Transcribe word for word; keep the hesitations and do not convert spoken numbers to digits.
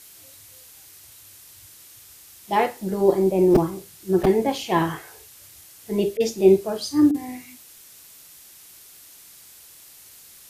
Dark blue and then white. Maganda siya. Manipis din for summer.